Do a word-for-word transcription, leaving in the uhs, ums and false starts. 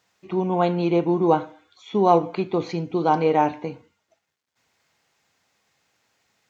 Sentitu nuen nire burua, zu aurkitu zintudanera arte.